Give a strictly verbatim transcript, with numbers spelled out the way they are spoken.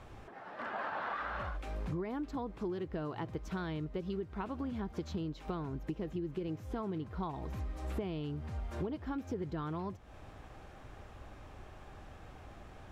Graham told Politico at the time that he would probably have to change phones because he was getting so many calls, saying, "When it comes to the Donald,